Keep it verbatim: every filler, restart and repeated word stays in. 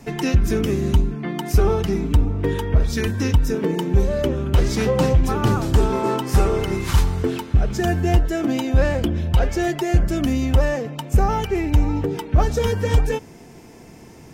You did to me so deep. What you did to me, man. What you did to me so deep. What you did to me, man. What you did to me, man. So deep. What you did to me.